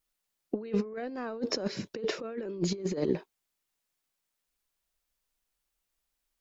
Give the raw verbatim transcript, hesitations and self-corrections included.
We've run out of petrol and diesel.